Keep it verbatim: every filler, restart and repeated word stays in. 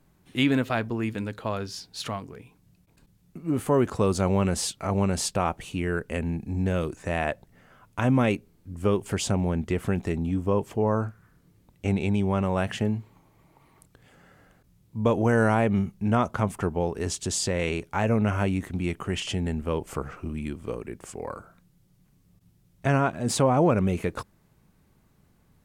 even if I believe in the cause strongly. Before we close, I want to I want to stop here and note that I might vote for someone different than you vote for in any one election. But where I'm not comfortable is to say, I don't know how you can be a Christian and vote for who you voted for. And, I, and so I want to make a